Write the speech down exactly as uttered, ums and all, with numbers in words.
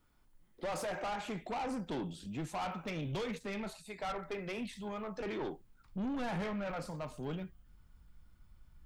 Tu acertaste quase todos. De fato, tem dois temas que ficaram pendentes do ano anterior. Um é a remuneração da folha,